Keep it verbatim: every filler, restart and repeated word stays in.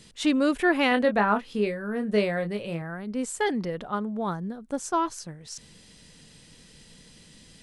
She moved her hand about here and there in the air and descended on one of the saucers.